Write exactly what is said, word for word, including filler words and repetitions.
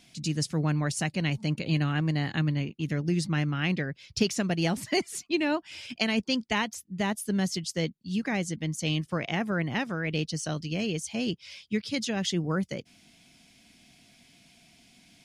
to do this for one more second, I think, you know, I'm going to, I'm going to either lose my mind or take somebody else's, you know? And I think that's, that's the message that you guys have been saying forever and ever at H S L D A is, hey, your kids are actually worth it.